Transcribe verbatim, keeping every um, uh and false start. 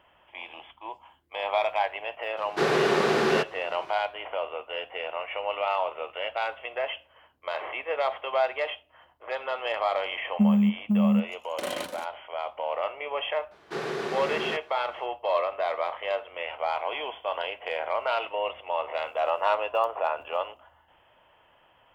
فیروزکو، محور قدیم تهران بود، تهران پردیس، آزادراه تهران شمال و آزادراه قزوین داشت مسیر رفت و برگشت. ضمناً محورهای شمالی دارای بارش برف و باران می باشند. بارش برف و باران در برخی از محورهای استانهای تهران، البرز، مازندران، همدان، زنجان،